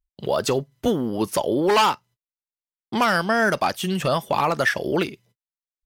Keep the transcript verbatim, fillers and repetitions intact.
我就不走了。慢慢的把军权划拉到手里。